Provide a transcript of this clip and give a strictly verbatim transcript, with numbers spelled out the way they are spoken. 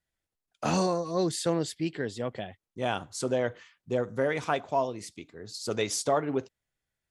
Oh, oh, Sonos speakers. Okay. Yeah. So they're, they're very high quality speakers. So they started with